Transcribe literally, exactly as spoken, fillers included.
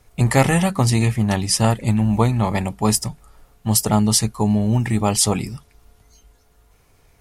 En carrera consigue finalizar en un buen noveno puesto, mostrándose como un rival sólido.